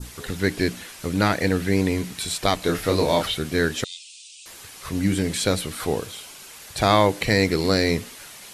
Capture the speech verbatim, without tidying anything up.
were convicted of not intervening to stop their fellow officer Derek Chauvin from using excessive force. Tao, Kang, and Lane